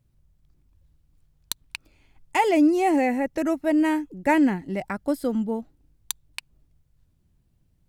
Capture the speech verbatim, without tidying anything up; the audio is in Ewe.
Ele nyiehe ɣetoɖoƒe na Ghana le Akosombo